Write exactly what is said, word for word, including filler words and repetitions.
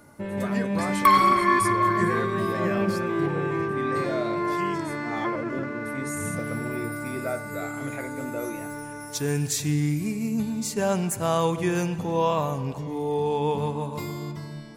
Yeah, you're Russian. Everything else. اللي هي على العلوم وفي الستامولي وفي لا عامل حاجات جامده قوي يعني. 真情像草原广阔